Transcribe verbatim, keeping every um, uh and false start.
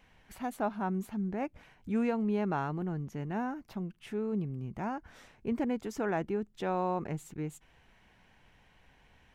사서함 삼백, 유영미의 마음은 언제나 청춘입니다. 인터넷 주소 라디오 점 에스비에스